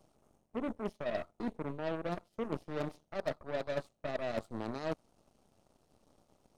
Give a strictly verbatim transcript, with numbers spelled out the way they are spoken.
proposar i promoure solucions adequades per a esmenar